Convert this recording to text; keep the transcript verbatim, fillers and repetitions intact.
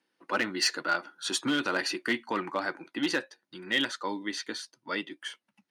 Parim viskepäev, sest mööda läksid kõik kolm kahe punkti viset ning neljas kaugviskest vaid üks.